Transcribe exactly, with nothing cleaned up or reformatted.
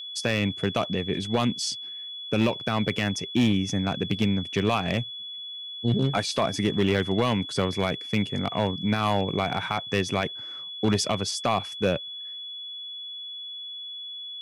staying productive. It was once the lockdown began to ease in like the beginning of July, mm-hmm. I started to get really overwhelmed because I was like thinking like, oh, now like I had, there's like all this other stuff that